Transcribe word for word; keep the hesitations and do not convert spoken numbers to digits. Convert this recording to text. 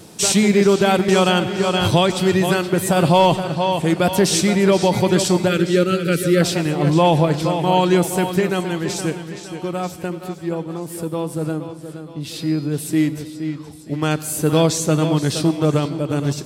شیری رو در میارن، خاک میریزن به سرها، هیبت شیری رو با خودشون در میارن. قضیهش اینه. الله اکبر. مالی و سبتین هم نوشته. رفتم تو بیابان صدا زدم، این شیر رسید، اومد صداش زدم و نشون دادم بدنش